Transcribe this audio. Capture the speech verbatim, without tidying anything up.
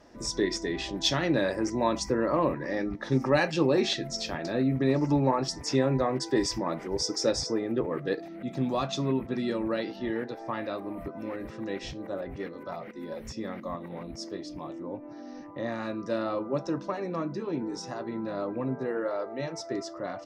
the space station, China has launched their own, and congratulations, China, you've been able to launch the Tiangong space module successfully into orbit. You can watch a little video right here to find out a little bit more information that I give about the uh, Tiangong one space module. And uh, what they're planning on doing is having uh, one of their uh, manned spacecraft